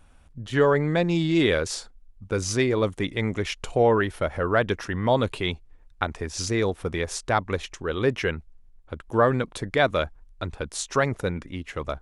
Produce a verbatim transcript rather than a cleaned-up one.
During many years, the zeal of the English Tory for hereditary monarchy and his zeal for the established religion had grown up together and had strengthened each other.